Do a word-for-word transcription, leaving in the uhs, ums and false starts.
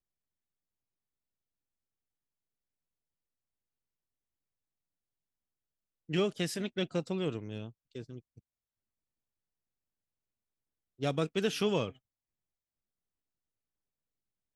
Yok, kesinlikle katılıyorum ya. Kesinlikle. Ya bak, bir de şu var.